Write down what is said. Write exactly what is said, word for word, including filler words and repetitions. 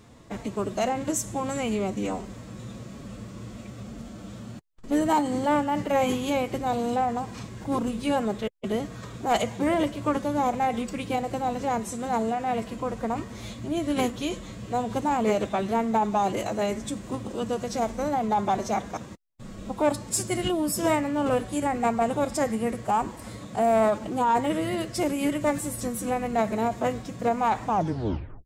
തട്ടിക്കൊടുക്കുക. രണ്ട് സ്പൂണ് നെയ്യ് മതിയാവും. അപ്പോൾ ഇത് നല്ലോണം ഡ്രൈ ആയിട്ട് നല്ലോണം കുറുകി വന്നിട്ടുണ്ട്. എപ്പോഴും ഇളക്കി കൊടുക്കുക, കാരണം അടി പിടിക്കാനൊക്കെ നല്ല ചാൻസ് ഉണ്ട്. നല്ലോണം ഇളക്കി കൊടുക്കണം. ഇനി ഇതിലേക്ക് നമുക്ക് നാളികേരപ്പാൽ രണ്ടാം പാൽ, അതായത് ചുക്ക് ഇതൊക്കെ ചേർത്ത് രണ്ടാം പാൽ ചേർക്കാം. അപ്പോൾ കുറച്ച് ഇത്തിരി ലൂസ് വേണമെന്നുള്ളവർക്ക് ഈ രണ്ടാം പാൽ കുറച്ചധികം എടുക്കാം. ഞാനൊരു ചെറിയൊരു കൺസിസ്റ്റൻസിലാണ് ഉണ്ടാക്കുന്നത്, അപ്പോൾ എനിക്ക് ഇത്ര പാല് പോകും.